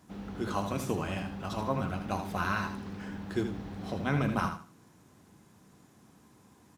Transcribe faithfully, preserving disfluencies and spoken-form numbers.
คือเขาก็สวยอ่ะแล้วเขาก็เหมือนแบบดอกฟ้าคือผมนั่งเหมือนหมา